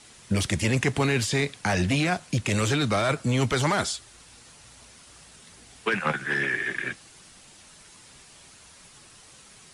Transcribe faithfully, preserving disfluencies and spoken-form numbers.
los que tienen que ponerse al día y que no se les va a dar ni un peso más. Bueno, eh,